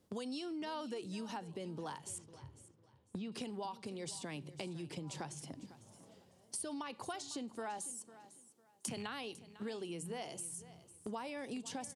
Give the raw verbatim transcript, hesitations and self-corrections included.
When you know that you have been blessed, you can walk in your strength and you can trust him. So my question for us tonight really is this: why aren't you trusting